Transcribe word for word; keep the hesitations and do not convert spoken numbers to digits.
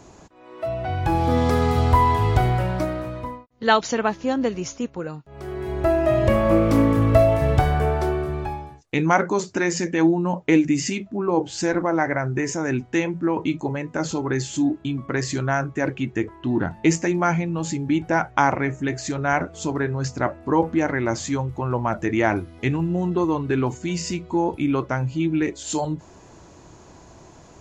La observación del discípulo. En Marcos trece uno, el discípulo observa la grandeza del templo y comenta sobre su impresionante arquitectura. Esta imagen nos invita a reflexionar sobre nuestra propia relación con lo material, en un mundo donde lo físico y lo tangible son